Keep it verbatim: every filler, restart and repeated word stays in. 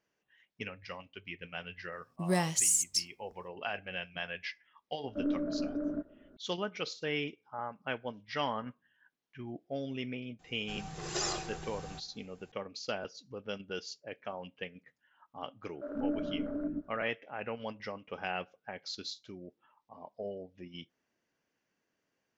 you know, John to be the manager, uh, the, the overall admin and manage all of the Turkcell. So let's just say um, I want John to only maintain uh, the terms, you know, the term sets within this accounting uh, group over here. All right, I don't want John to have access to uh, all the